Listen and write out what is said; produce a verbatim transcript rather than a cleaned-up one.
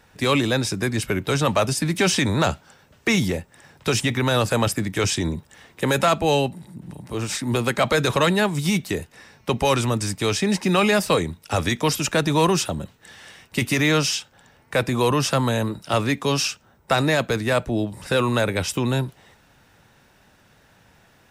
Τι όλοι λένε σε τέτοιες περιπτώσεις να πάτε στη δικαιοσύνη. Να, πήγε το συγκεκριμένο θέμα στη δικαιοσύνη. Και μετά από δεκαπέντε χρόνια βγήκε το πόρισμα της δικαιοσύνης και είναι όλοι αθώοι. Αδίκως τους κατηγορούσαμε. Και κυρίως κατηγορούσαμε αδίκως τα νέα παιδιά που θέλουν να εργαστούν